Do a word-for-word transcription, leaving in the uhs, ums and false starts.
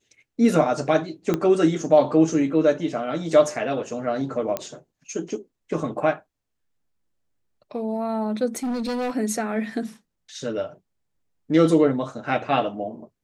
一爪子把你就勾着衣服把我勾出去，勾在地上，然后一脚踩在我胸上，一口把我吃，是就就很快。哇，这听着真的很吓人。是的，你有做过什么很害怕的梦吗？